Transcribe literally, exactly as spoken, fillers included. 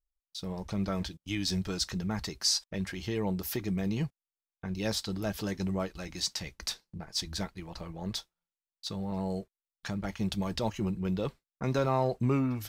So I'll come down to use inverse kinematics entry here on the figure menu. And yes, the left leg and the right leg is ticked. That's exactly what I want. So I'll come back into my document window, and then I'll move